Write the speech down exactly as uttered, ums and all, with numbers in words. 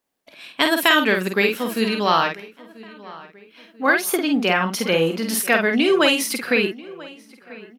and the founder of the Grateful Foodie blog. We're sitting down today to discover new ways to create